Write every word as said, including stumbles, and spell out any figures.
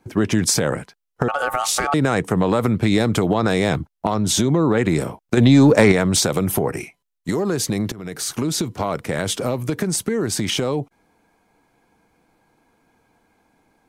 with Richard Syrett. Heard every Saturday night from eleven p.m. to one a.m. on Zoomer Radio, the new A M seven forty. You're listening to an exclusive podcast of The Conspiracy Show